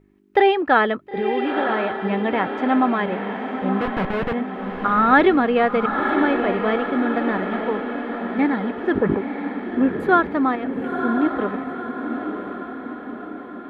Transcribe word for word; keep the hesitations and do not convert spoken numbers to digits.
ഇത്രയും കാലം രോഗികളായ ഞങ്ങളുടെ അച്ഛനമ്മമാരെ എൻ്റെ സഹോദരൻ ആരും അറിയാതെ രഹസ്യമായി പരിപാലിക്കുന്നുണ്ടെന്ന് അറിഞ്ഞപ്പോൾ ഞാൻ അത്ഭുതപ്പെട്ടു. നിസ്വാർത്ഥമായ ഒരു പുണ്യപ്രവൃത്തി.